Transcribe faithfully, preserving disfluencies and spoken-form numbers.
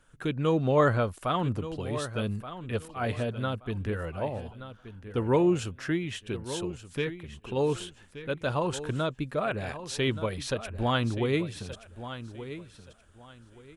could no more have found the place than if I had not been there at all. The rows of trees stood so thick and close that the house could not be got at, save by such blind ways as